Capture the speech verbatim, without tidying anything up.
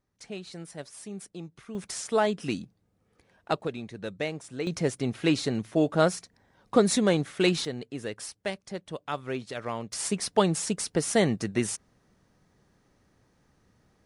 Expectations have since improved slightly. According to the bank's latest inflation forecast, consumer inflation is expected to average around six point six percent this